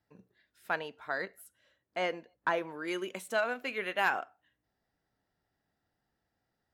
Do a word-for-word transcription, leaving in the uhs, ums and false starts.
funny parts, and I'm really, I still haven't figured it out.